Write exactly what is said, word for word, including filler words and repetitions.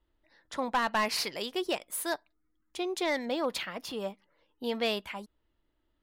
冲爸爸使了一个眼色，真正没有察觉，因为他